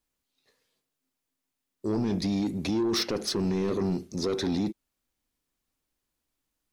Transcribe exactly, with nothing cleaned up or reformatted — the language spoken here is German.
Ohne die geostationären Satelliten